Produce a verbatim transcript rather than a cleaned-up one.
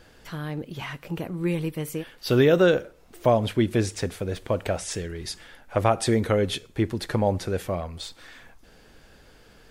Time, yeah, it can get really busy. So the other farms we visited for this podcast series have had to encourage people to come onto their farms.